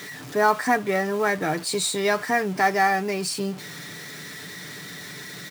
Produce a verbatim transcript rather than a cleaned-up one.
不要看别人的外表，其实要看大家的内心。